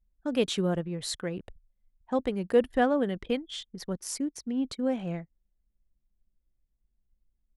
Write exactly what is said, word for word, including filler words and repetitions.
I'll get you out of your scrape. Helping a good fellow in a pinch is what suits me to a hair."